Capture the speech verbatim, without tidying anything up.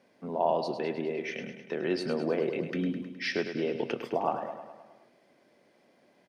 laws of aviation, there is no way a bee should be able to fly.